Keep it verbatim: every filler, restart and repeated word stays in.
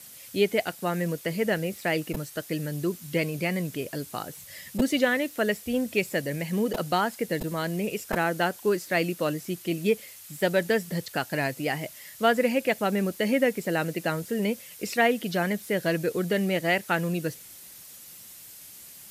ये थे अक़वाम मुत्तहिदा में इसराइल के मुस्तक़िल मंदूब डैनी डैनन के अल्फाज। दूसरी जानिब फ़लस्तीन के सदर महमूद अब्बास के तर्जुमान ने इस करारदाद को इसराइली पॉलिसी के लिए ज़बरदस्त धचका करार दिया है। वाज़ेह है कि अक़वाम मुत्तहिदा की सलामती काउंसिल ने इसराइल की जानिब से ग़र्ब उर्दन में गैर कानूनी बस